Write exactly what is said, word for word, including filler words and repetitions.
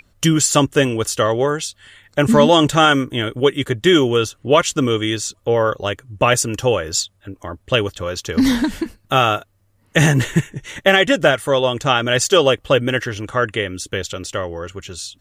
do something with Star Wars. And for mm-hmm. a long time, you know, what you could do was watch the movies or like buy some toys and or play with toys too. uh, and and I did that for a long time, and I still like play miniatures and card games based on Star Wars, which is